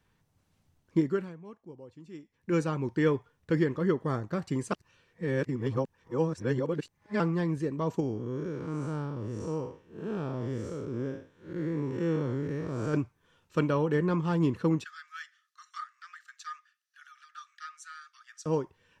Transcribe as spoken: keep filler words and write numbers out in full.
Nghị quyết hai mươi mốt của Bộ Chính trị đưa ra mục tiêu thực hiện có hiệu quả các chính sách tăng nhanh diện bao phủ phấn đấu đến năm hai nghìn không trăm hai mươi có khoảng năm mươi phần trăm lực lượng lao động tham gia bảo hiểm xã hội